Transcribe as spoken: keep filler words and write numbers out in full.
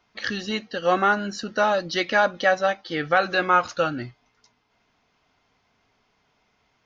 Krušit, Roman Suta, Ječkab Kazak et Valdemar Stone.